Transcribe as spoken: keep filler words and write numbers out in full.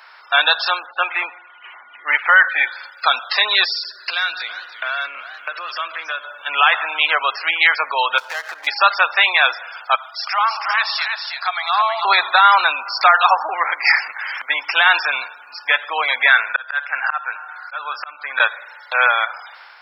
And that simply referred to continuous cleansing. And that was something that enlightened me here about three years ago, that there could be such a thing as a strong Christian coming all the way down and start all over again, being cleansed and get going again. That that can happen. That was something that uh,